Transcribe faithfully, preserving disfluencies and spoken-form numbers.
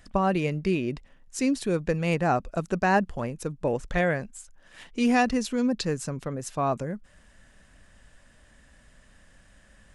body, indeed, seems to have been made up of the bad points of both parents. He had his rheumatism from his father,